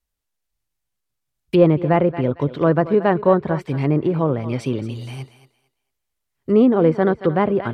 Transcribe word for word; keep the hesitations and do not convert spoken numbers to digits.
Pienet väripilkut loivat hyvän kontrastin hänen iholleen ja silmilleen. Niin oli sanottu värian